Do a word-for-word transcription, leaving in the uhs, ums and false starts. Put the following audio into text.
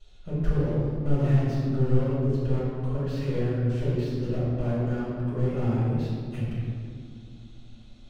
A tall, not handsome girl with dark coarse hair and a face lit up by round grey eyes entered.